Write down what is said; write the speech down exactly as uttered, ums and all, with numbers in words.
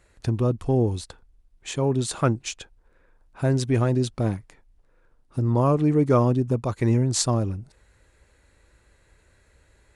Then Blood paused, shoulders hunched, hands behind his back, and mildly regarded the buccaneer in silence.